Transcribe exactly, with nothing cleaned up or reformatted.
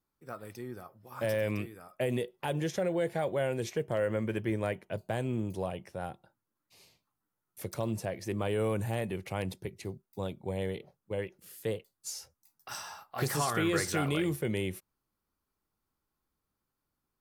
that they do that. Why do um, they do that? And I'm just trying to work out where on the strip I remember there being like a bend like that. For context, in my own head of trying to picture like where it where it fits. I can't remember exactly. Because the sphere is too new for me.